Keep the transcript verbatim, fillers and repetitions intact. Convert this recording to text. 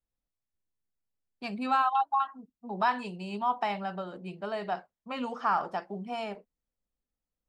อย่างที่ว่าว่าบ้านหมู่บ้านหญิงนี้หม้อแปลงระเบิดหญิงก็เลยแบบไม่รู้ข่าวจากกรุงเทพ